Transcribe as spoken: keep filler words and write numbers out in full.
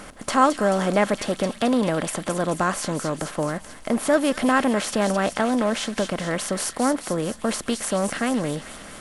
The tall girl had never taken any notice of the little Boston girl before, and Sylvia could not understand why Eleanor should look at her so scornfully or speak so unkindly.